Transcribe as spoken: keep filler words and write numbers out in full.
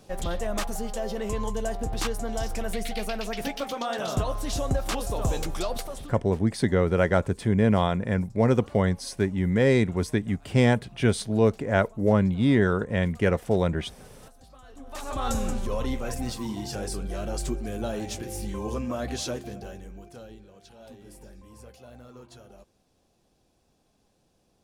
Jetzt meint er, macht es sich gleich in der Hinrunde leicht mit beschissenen Lines. Kann er sich sicher sein, dass er gefickt wird von meiner. Staut sich schon der Frust auf, wenn du glaubst, dass du... A couple of weeks ago that I got to tune in on, and one of the points that you made was that you can't just look at one year and get a full understanding. Jordi weiß nicht, wie ich heiße, und ja, das tut mir leid. Spitz die Ohren mal gescheit, wenn deine Mutter ihn laut schreit. Du bist ein mieser kleiner Lutscher.